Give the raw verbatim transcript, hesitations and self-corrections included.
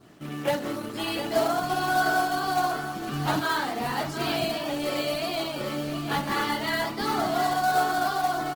हमारा